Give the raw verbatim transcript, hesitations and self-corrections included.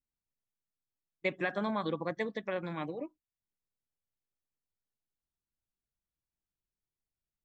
De plátano maduro. ¿Por qué te gusta el plátano maduro?